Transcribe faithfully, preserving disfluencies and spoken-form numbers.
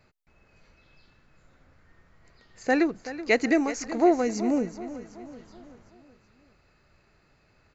салют я тебе москву возьму